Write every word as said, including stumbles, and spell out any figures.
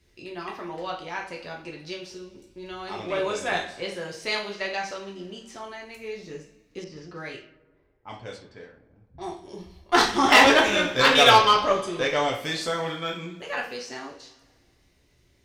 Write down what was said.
You know, I'm from Milwaukee. I'll take y'all to get a gym suit. You know what I mean? Wait, what's that? It's a sandwich that got so many meats on that nigga. It's just, it's just great. I'm pescatarian. Uh-uh. I need all my protein. They got a fish sandwich or nothing? They got a fish sandwich.